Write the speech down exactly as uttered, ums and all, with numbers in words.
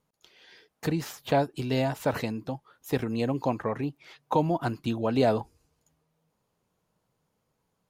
Chris, Chad y Lea Sargento se reunieron con Rory como antiguo aliado.